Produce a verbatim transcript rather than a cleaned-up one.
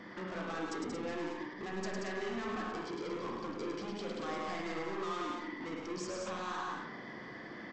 ดูประมาณเจ็ดเดือนหลังจากการแนะนำบัตร เอ ที เอ็ม ของตนเองที่เก็บไว้ภายในห้องนอนในตู้เสื้อผ้า